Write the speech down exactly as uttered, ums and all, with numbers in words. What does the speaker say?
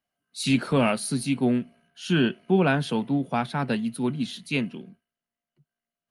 西科尔斯基宫是波兰首都华沙的一座历史建筑。